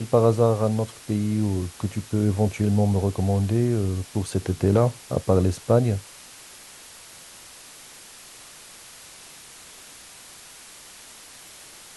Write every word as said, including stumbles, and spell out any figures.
par hasard un autre pays où- que tu peux éventuellement me recommander euh, pour cet été-là, à part l'Espagne?